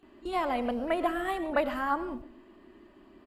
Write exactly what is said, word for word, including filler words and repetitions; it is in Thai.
นี่อะไรมันไม่ได้มึงไปทำ